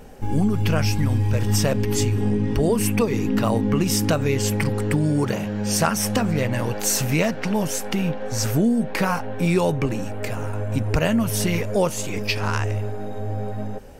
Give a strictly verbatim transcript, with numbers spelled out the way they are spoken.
Unutrašnjom percepcijom postoje kao blistave strukture, sastavljene od svjetlosti, zvuka i oblika i prenose osjećaje.